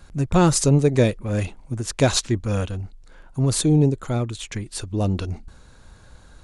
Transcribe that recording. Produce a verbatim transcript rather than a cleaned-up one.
They passed under the gateway with its ghastly burden, and were soon in the crowded streets of London.